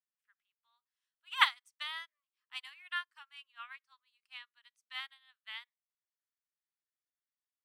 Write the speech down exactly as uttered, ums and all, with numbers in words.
for people. But yeah, it's been, I know you're not coming, you already told me you can't, but it's been an event